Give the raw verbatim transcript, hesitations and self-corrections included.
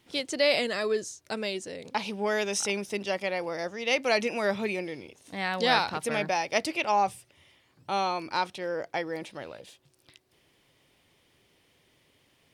jacket today, and I was amazing. I wear the same thin jacket I wear every day, but I didn't wear a hoodie underneath. Yeah, I wear yeah. a puffer. It's in my bag. I took it off um, after I ran for my life.